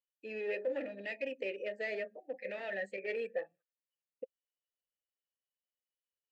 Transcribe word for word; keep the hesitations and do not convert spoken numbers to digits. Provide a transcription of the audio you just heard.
y vive como en una criteria, o sea, ellos como que no hablan, se gritan.